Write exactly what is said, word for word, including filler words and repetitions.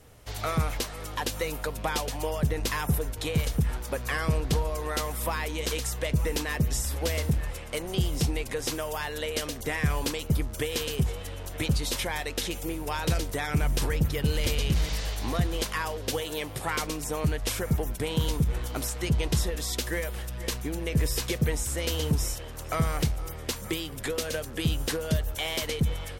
Uh, I think about more than I forget, but I don't go around fire expecting not to sweat. And these niggas know I lay them down, make your bed. Bitches try to kick me while I'm down, I break your leg. Money outweighing problems on a triple beam. I'm sticking to the script, you niggas skipping scenes. Uh, be good or be good at it.